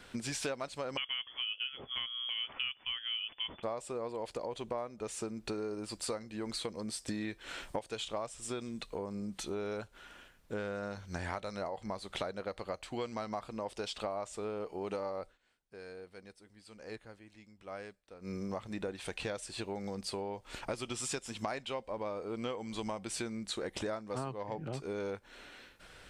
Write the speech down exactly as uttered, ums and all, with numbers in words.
Dann siehst du ja manchmal immer Straße, also auf der Autobahn, das sind äh, sozusagen die Jungs von uns, die auf der Straße sind und äh, äh, naja, dann ja auch mal so kleine Reparaturen mal machen auf der Straße oder äh, wenn jetzt irgendwie so ein L K W liegen bleibt, dann machen die da die Verkehrssicherung und so. Also das ist jetzt nicht mein Job, aber äh, ne, um so mal ein bisschen zu erklären, was ah, okay, überhaupt ja. äh,